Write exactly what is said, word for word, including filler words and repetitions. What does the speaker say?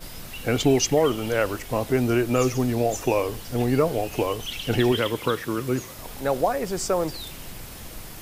And it's a little smarter than the average pump in that it knows when you want flow and when you don't want flow. And here we have a pressure relief valve. Now, why is this so important?